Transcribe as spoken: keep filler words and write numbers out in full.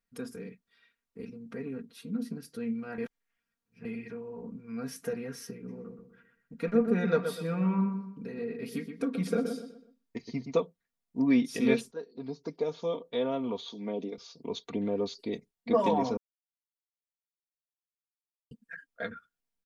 de el Imperio Chino, si no estoy mal, pero no estaría seguro. Creo que la opción de Egipto, quizás. Egipto. Uy, en Sí. este, en este caso eran los sumerios los primeros que, que No. utilizan. Bueno,